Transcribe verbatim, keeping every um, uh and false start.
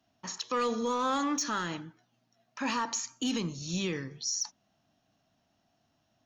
For a long time, perhaps even years.